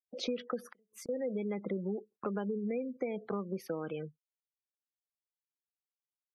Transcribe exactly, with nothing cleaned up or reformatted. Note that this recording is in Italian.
La circoscrizione della tribù probabilmente è provvisoria.